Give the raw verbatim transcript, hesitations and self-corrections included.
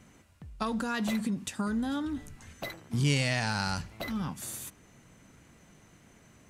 Oh God, you can turn them? Yeah. Oh, f